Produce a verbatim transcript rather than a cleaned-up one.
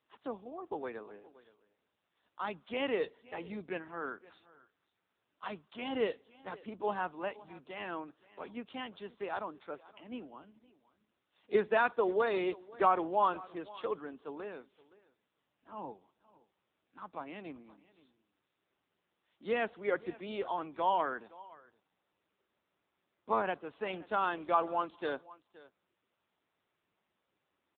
That's a horrible way to live. I get it that you've been hurt. I get it that people have let you down, but you can't just say, I don't trust anyone. Is that the way God wants his children to live? No, not by any means. Yes, we are to be on guard. But at the same time, God wants to